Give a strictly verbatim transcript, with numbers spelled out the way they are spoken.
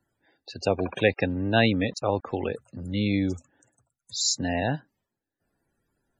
to double click and name it. I'll call it new snare.